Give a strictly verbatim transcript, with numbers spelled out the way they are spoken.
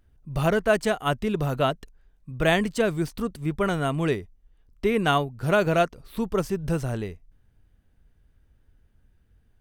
भारताच्या आतील भागात ब्रँडच्या विस्तृत विपणनामुळे ते नाव घराघरात सुप्रसिद्ध झाले.